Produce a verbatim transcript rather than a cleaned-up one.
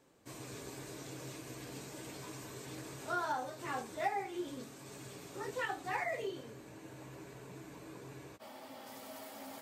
Oh, look how dirty. Look how dirty.